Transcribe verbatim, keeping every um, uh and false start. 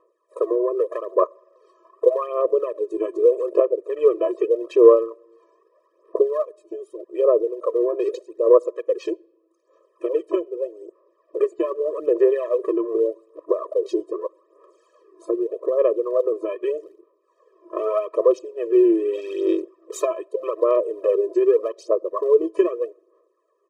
kamar wannan karan ba. Kuma muna da jirajiran 'yan takarkari wanda ake ganin cewa kowa a cikinsu yana ganin kamar wannan ita ce ta masa ta ƙarshe. To ni kiran da zan yi gaskiya mu wannan Najeriya hankalin mu ba a kwance ta ba. Saboda kowa yana ganin wannan zaɓe kamar shi ne zai sa a kibla ma inda Najeriya za ta sa gaba. Wani kira zan